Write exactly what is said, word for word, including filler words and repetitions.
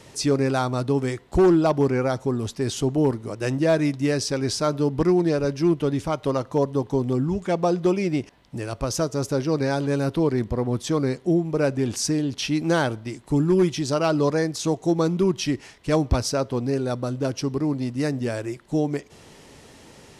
Azione Lama, dove collaborerà con lo stesso Borgo. Ad Agnari il D S Alessandro Bruni ha raggiunto di fatto l'accordo con Luca Baldolini, nella passata stagione allenatore in promozione Umbra del Selci Nardi. Con lui ci sarà Lorenzo Comanducci, che ha un passato nella Baldaccio Bruni di Agnari come